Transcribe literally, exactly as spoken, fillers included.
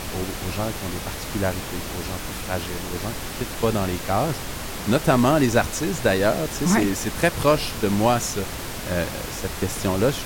aux, aux gens qui ont des particularités, aux gens plus fragiles, aux gens qui ne fitent pas dans les cases, notamment les artistes d'ailleurs. Tu sais, ouais. c'est, c'est très proche de moi, ça, euh, cette question-là. Je